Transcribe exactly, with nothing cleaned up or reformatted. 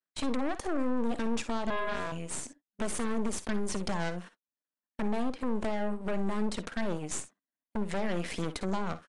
She dwelt among the untrodden ways, beside the springs of Dove, a maid whom there were none to praise, and very few to love.